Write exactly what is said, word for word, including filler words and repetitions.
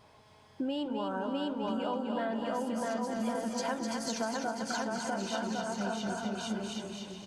Meanwhile, Meanwhile, the old man persisted in his attempt to strike up a conversation.